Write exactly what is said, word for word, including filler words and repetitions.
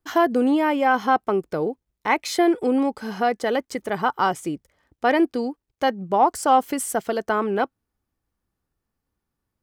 सः दुनियायाः पङ्क्तौ एक्शन् उन्मुखः चलच्चित्रः आसीत्, परन्तु तत् बाक्स् आफिस् सफलतां न प्राप्नोत्।